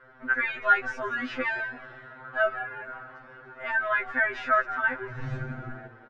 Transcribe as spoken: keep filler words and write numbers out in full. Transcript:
dream-like solution um, in like very short time.